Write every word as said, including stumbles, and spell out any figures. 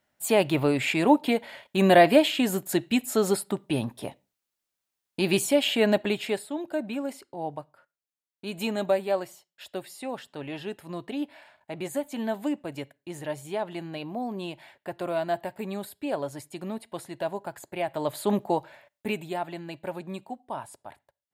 тягивающий руки и норовящий зацепиться за ступеньки. И висящая на плече сумка билась о бок. И Дина боялась, что все, что лежит внутри, обязательно выпадет из разъявленной молнии, которую она так и не успела застегнуть после того, как спрятала в сумку предъявленный проводнику паспорт.